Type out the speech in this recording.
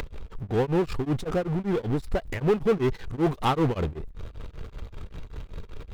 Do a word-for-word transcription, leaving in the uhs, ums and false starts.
গণ শৌচাগারগুলির অবস্থা এমন হলে রোগ আরও বাড়বে।